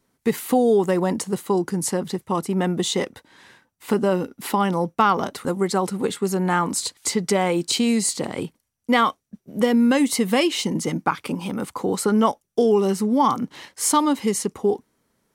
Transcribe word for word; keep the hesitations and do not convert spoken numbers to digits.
before they went to the full Conservative Party membership for the final ballot, the result of which was announced today, Tuesday. Now, their motivations in backing him, of course, are not all as one. Some of his support